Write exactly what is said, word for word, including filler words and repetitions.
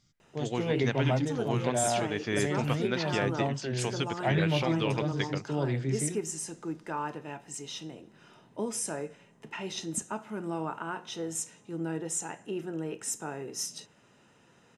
Pour rejoindre, il n'a pas d'ultime pour rejoindre, c'est sûr, c'est ton personnage qui a été ultime chanceux parce qu'il a eu la chance de rejoindre cette école. This gives us a good guide of our positioning. Also, the patient's upper and lower arches, you'll notice, are evenly exposed.